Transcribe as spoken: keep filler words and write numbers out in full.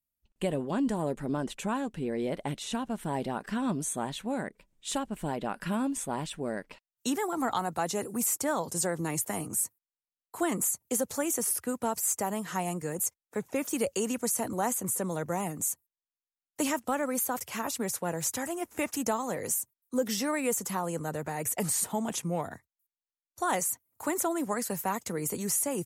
Get a one dollar per month trial period at shopify.com slash work. Shopify.com slash work. Even when we're on a budget, we still deserve nice things. Quince is a place to scoop up stunning high-end goods for fifty to eighty percent less than similar brands. They have buttery soft cashmere sweaters starting at fifty dollars, luxurious Italian leather bags, and so much more. Plus, Quince only works with factories that use safe,